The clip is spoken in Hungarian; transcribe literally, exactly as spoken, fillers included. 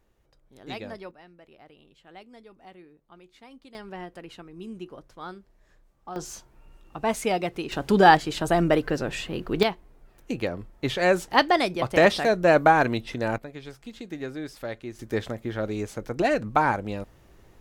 hogy a legnagyobb Igen. emberi erény és a legnagyobb erő, amit senki nem vehet el, és ami mindig ott van, az a beszélgetés, a tudás és az emberi közösség, ugye? Igen, és ez ebben a testeddel bármit csináltak, és ez kicsit így az őszfelkészítésnek is a része. Tehát lehet bármilyen